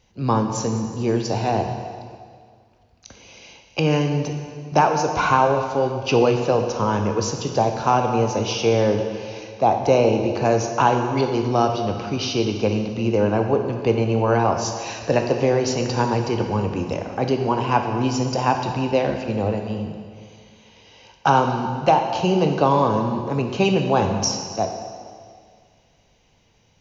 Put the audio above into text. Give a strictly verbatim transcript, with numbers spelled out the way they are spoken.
months and years ahead. And that was a powerful, joy-filled time. It was such a dichotomy, as I shared that day, because I really loved and appreciated getting to be there, and I wouldn't have been anywhere else. But at the very same time, I didn't want to be there. I didn't want to have a reason to have to be there, if you know what I mean. Um, that came and gone. I mean, came and went. That